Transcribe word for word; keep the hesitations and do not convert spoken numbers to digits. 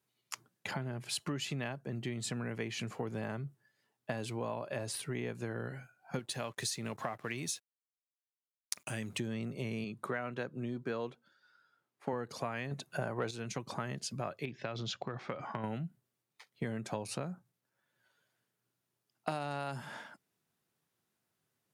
kind of sprucing up and doing some renovation for them, as well as three of their hotel casino properties. I'm doing a ground-up new build for a client, a residential client. It's about eight thousand square foot home here in Tulsa. Uh,